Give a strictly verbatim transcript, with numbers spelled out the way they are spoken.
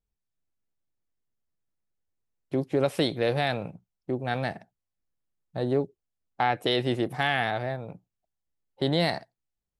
ยุคจูราสสิกเลยเพื่อนยุคนั้นน่ะแล้วยุค อาร์ เจ สี่สิบห้าเพื่อนทีเนี้ย